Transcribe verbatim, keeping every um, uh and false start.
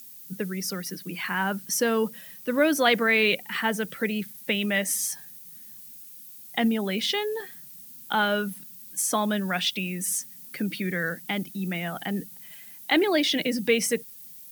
the resources we have. So the Rose Library has a pretty famous emulation of Salman Rushdie's computer and email. And emulation is basic.